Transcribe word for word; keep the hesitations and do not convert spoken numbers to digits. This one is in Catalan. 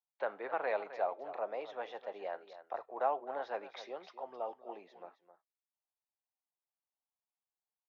També va realitzar alguns remeis vegetarians per curar algunes addiccions com l'alcoholisme.